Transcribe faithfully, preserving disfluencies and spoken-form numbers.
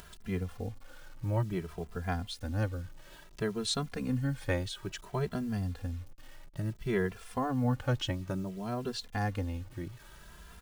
beautiful, more beautiful perhaps than ever, there was something in her face which quite unmanned him, and appeared far more touching than the wildest agony grief.